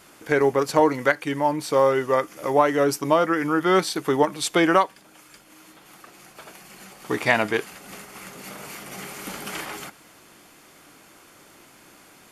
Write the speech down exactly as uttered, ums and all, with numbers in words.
pedal, but it's holding vacuum on, so uh, away goes the motor in reverse if we want to speed it up. We can a bit.